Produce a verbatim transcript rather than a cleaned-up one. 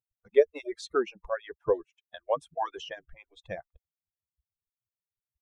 Again the excursion party approached, and once more the champagne was tapped.